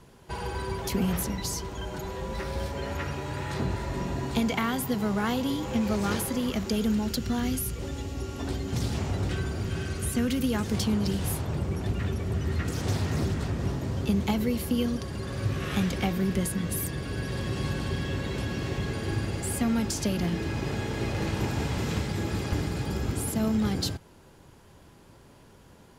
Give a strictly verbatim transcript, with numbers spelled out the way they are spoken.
to answers. And as the variety and velocity of data multiplies, so do the opportunities in every field and every business. So much data, so much